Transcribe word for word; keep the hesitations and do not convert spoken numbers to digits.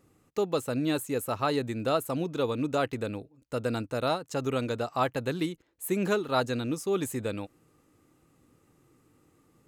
ಮತ್ತೊಬ್ಬ ಸನ್ಯಾಸಿಯ ಸಹಾಯದಿಂದ ಸಮುದ್ರವನ್ನು ದಾಟಿದನು, ತದನಂತರ ಚದುರಂಗದ ಆಟದಲ್ಲಿ ಸಿಂಘಲ್ ರಾಜನನ್ನು ಸೋಲಿಸಿದನು.